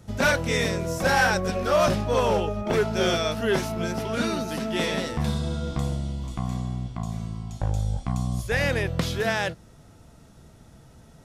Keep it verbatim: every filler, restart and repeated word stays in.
Stuck inside the North Pole with the Christmas blues again. Santa tried